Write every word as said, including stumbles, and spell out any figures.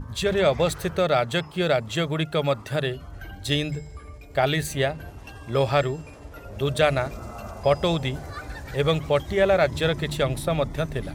ରାଜ୍ୟରେ ଅବସ୍ଥିତ ରାଜକୀୟ ରାଜ୍ୟଗୁଡ଼ିକ ମଧ୍ୟରେ ଜିନ୍ଦ୍, କାଲିସିଆ, ଲୋହାରୁ, ଦୁଜାନା, ପଟୌଦି ଏବଂ ପଟିଆଲା ରାଜ୍ୟର କିଛି ଅଂଶ ମଧ୍ୟ ଥିଲା ।